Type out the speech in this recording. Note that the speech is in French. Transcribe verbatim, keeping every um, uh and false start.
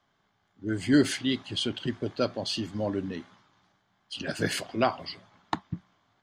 Le vieux flic se tripota pensivement le nez, qu'il avait fort large.